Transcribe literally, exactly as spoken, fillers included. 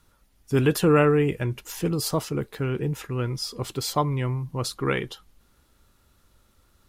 The literary and philosophical influence of the Somnium was great.